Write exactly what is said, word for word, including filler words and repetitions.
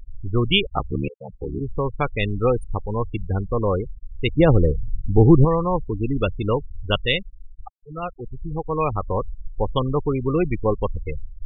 যদি আপুনি এটা পৰিচৰ্চা কেন্দ্ৰ স্থাপনৰ সিদ্ধান্ত লয়, তেতিয়াহ'লে বহু ধৰণৰ সঁজুলি বাছি লওক যাতে আপোনাৰ অতিথিসকলৰ হাতত পচন্দ কৰিবলৈ বিকল্প থাকে।